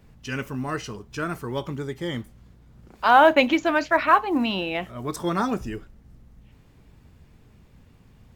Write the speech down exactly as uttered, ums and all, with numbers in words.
Jennifer Marshall. Jennifer, welcome to the Cave. Oh, thank you so much for having me. Uh, what's going on with you?